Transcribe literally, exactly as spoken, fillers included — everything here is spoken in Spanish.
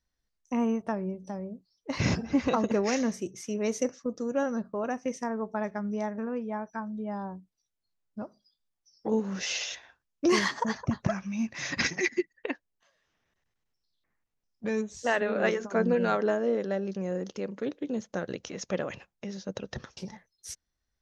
Eh, está bien, está bien. Aunque bueno, si, si ves el futuro, a lo mejor haces algo para cambiarlo y ya cambia, ¿no? Ush, qué fuerte también. No Claro, ahí sé, es cuando uno hombre. habla de la línea del tiempo y lo inestable que es, pero bueno, eso es otro tema.